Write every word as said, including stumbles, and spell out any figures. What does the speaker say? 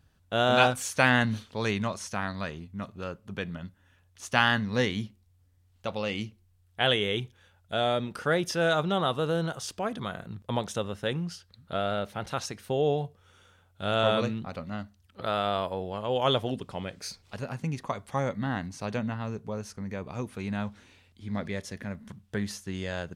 Uh, that's Stan Lee, not Stan Lee, not the, the Binman. Stan Lee, double E. L E E. Um, creator of none other than Spider-Man, amongst other things. Uh, Fantastic Four. Um, Probably, I don't know. Uh, oh, oh, I love all the comics. I, I think he's quite a private man, so I don't know how well this is going to go, but hopefully, you know, he might be able to kind of boost the uh, the